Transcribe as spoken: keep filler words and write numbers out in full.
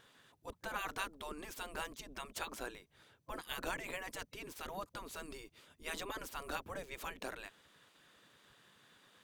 उत्तरार्धात दोन्ही संघांची दमछाक झाली, पण आघाडी घेण्याच्या तीन सर्वोत्तम संधी यजमान संघापुढे विफल ठरल्या.